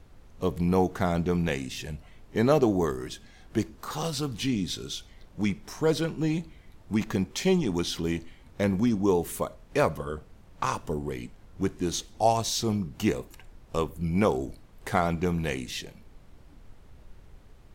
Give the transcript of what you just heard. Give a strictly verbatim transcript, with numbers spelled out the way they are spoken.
of no condemnation. In other words, because of Jesus, we presently, we continuously, and we will forever operate with this awesome gift of no condemnation.